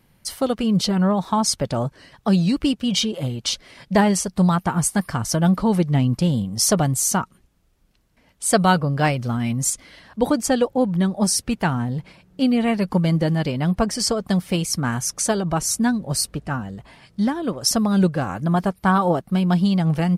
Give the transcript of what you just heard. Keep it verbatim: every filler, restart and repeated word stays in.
Philippine General Hospital o U P P G H dahil sa tumataas na kaso ng COVID nineteen sa bansa. Sa bagong guidelines, bukod sa loob ng ospital, inirerekomenda na rin ang pagsusuot ng face mask sa labas ng ospital, lalo sa mga lugar na matatao at may mahinang ventilation